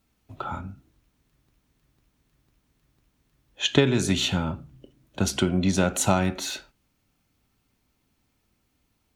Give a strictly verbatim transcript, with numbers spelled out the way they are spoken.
kann. Stelle sicher, dass du in dieser Zeit